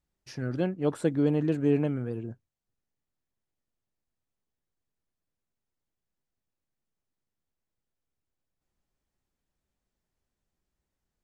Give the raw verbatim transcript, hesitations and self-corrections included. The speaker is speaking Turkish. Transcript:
düşünürdün yoksa güvenilir birine mi verirdin?